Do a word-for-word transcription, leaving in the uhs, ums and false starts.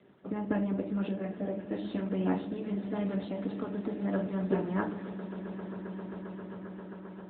Rozwiązania być może ten wtorek też się wyjaśni, więc znajdą się jakieś pozytywne rozwiązania.